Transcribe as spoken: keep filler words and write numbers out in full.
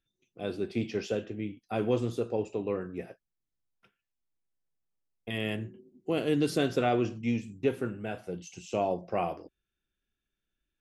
as the teacher said to me, I wasn't supposed to learn yet. And well, in the sense that I was using different methods to solve problems.